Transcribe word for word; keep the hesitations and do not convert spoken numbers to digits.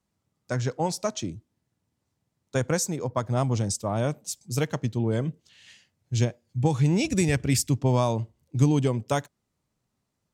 Takže on stačí. To je presný opak náboženstva. A ja zrekapitulujem, že Boh nikdy nepristupoval k ľuďom tak,